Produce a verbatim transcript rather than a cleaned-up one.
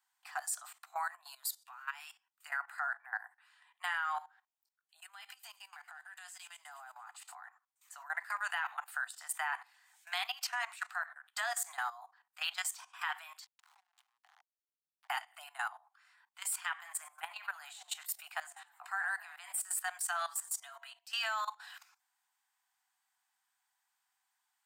because of porn use by their partner. Now, you might be thinking, my partner doesn't even know I watch porn. So we're going to cover that one first, is that many times your partner does know, they just haven't that they know. This happens in many relationships because a partner convinces themselves it's no big deal.